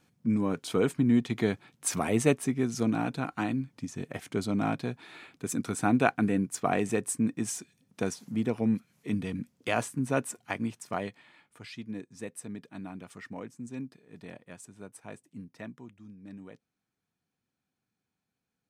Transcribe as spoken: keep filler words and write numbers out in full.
nur zwölfminütige, zweisätzige Sonate ein, diese F-Dur-Sonate. Das Interessante an den zwei Sätzen ist, dass wiederum in dem ersten Satz eigentlich zwei verschiedene Sätze miteinander verschmolzen sind. Der erste Satz heißt In tempo d'un menuet